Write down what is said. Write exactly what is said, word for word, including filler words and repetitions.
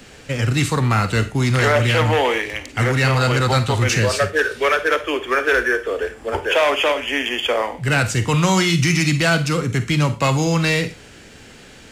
eh, riformato e a cui noi Grazie auguriamo, a voi. auguriamo Grazie davvero tanto successo. Buonasera, buonasera a tutti, buonasera direttore. Buonasera. Ciao, ciao Gigi, ciao. Grazie. Con noi Gigi Di Biagio e Peppino Pavone.